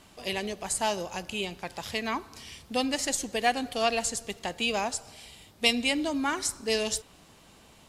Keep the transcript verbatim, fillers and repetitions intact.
el año pasado aquí en Cartagena, donde se superaron todas las expectativas, vendiendo más de dos